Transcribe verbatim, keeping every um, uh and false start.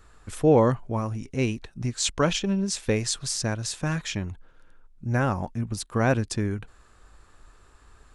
Before, while he ate, the expression in his face was satisfaction. Now it was gratitude.